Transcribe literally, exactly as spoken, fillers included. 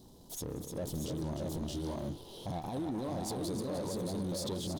So it's F and G line, F and G line. Uh, I didn't realize it was as bad as a ninety station